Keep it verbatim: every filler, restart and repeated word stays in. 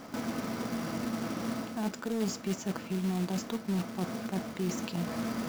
открой список фильмов доступных по подписке